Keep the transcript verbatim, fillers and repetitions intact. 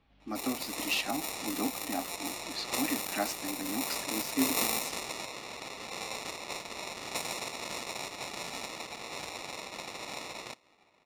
Мотор затрещал, гудок рявкнул, и вскоре красный огонек скрылся из глаз.